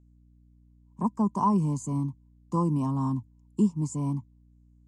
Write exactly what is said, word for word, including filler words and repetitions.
Rakkautta aiheeseen, toimialaan, ihmiseen